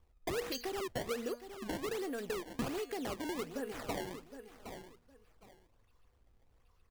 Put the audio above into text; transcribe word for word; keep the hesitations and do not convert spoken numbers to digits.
శిఖరం తరుళ్ళు బుగురుల నుండి అనేక నదులు ఉద్భవిస్తాయి.